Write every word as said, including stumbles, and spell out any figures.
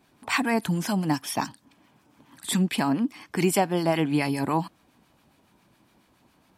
팔 회 동서문학상, 중편 그리자벨라를 위하여로